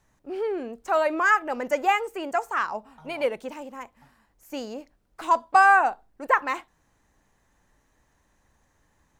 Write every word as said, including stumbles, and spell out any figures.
เชยมากเดี๋ยวมันจะแย่งซีนเจ้าสาวนี่เดี๋ยวคิดให้คิดให้สีคอปเปอร์รู้จักไหม